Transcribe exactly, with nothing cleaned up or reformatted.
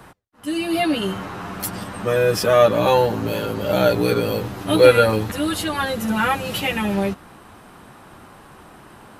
Do you hear me? Man, shout out, man. All right, whatever. Okay, whatever. Do what you want to do. I don't even care no more.